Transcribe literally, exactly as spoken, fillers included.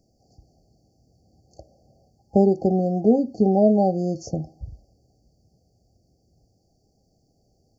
Порекомендуй кино на вечер.